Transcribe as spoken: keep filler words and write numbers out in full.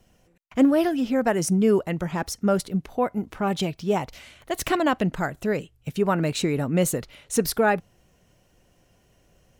And wait till you hear about his new and perhaps most important project yet. That's coming up in part three. If you want to make sure you don't miss it, subscribe.